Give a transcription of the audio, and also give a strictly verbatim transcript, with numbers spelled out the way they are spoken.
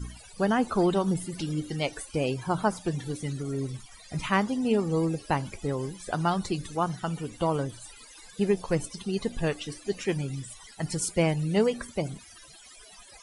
When I called on Missus Lee the next day, her husband was in the room, and handing me a roll of bank bills amounting to one hundred dollars, he requested me to purchase the trimmings and to spare no expense.